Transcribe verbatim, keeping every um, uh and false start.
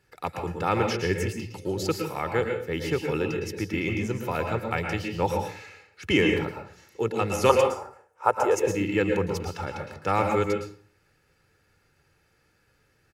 Ab und damit stellt sich die große Frage, welche Rolle die S P D in diesem Wahlkampf eigentlich noch spielen kann. Und am Sonntag hat die S P D ihren Bundesparteitag. Da wird